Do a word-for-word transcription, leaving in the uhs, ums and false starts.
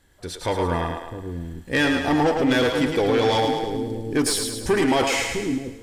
this cover on. And I'm hoping that'll keep the oil out. It's pretty much